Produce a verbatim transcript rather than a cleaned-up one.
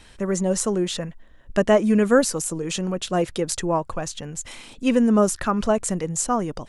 There is no solution, but that universal solution which life gives to all questions, even the most complex and insoluble.